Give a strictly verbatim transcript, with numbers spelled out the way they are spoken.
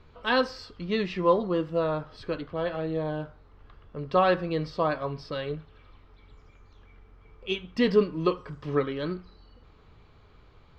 as usual with uh, Scotty Play, I uh, am diving in sight unseen. It didn't look brilliant.